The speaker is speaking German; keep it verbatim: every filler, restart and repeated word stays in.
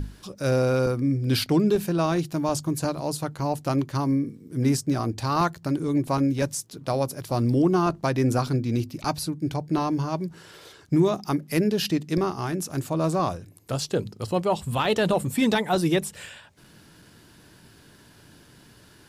äh, eine Stunde vielleicht, dann war das Konzert ausverkauft, dann kam im nächsten Jahr ein Tag, dann irgendwann, jetzt dauert es etwa einen Monat bei den Sachen, die nicht die absoluten Top-Namen haben. Nur am Ende steht immer eins, ein voller Saal. Das stimmt. Das wollen wir auch weiterhin hoffen. Vielen Dank also jetzt